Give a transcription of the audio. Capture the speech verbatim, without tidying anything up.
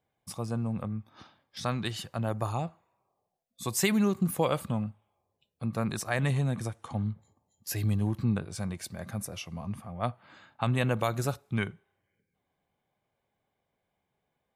unserer Sendung ähm, stand ich an der Bar, so zehn Minuten vor Öffnung. Und dann ist eine hin und hat gesagt, komm, zehn Minuten, das ist ja nichts mehr, kannst du ja schon mal anfangen, wa? Haben die an der Bar gesagt, nö.